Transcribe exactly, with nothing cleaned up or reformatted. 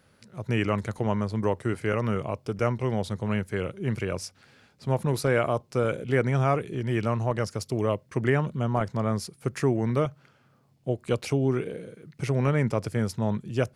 att Nilörn kan komma med en så bra Q fyra nu att den prognosen kommer att infrias. Så man får nog säga att ledningen här i Nilörn har ganska stora problem med marknadens förtroende. Och jag tror personligen inte att det finns någon jätte